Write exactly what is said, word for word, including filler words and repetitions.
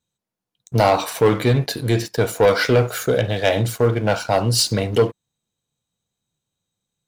Nachfolgend wird der Vorschlag für eine Reihenfolge nach Hans Mendel